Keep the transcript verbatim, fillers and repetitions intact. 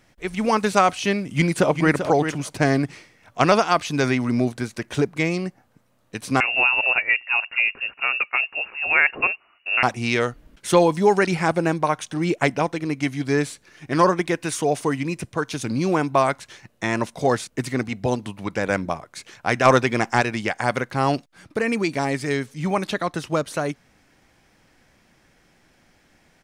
If you want this option, you need to upgrade to Pro Tools ten. Another option that they removed is the clip gain. It's not, not here. So if you already have an M box three, I doubt they're going to give you this. In order to get this software, you need to purchase a new M box. And of course, it's going to be bundled with that M box. I doubt that they're going to add it to your Avid account. But anyway, guys, if you want to check out this website,